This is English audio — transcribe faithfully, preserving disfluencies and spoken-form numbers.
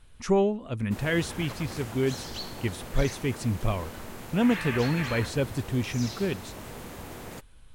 Control of an entire species of goods gives price-fixing power, limited only by substitution of goods.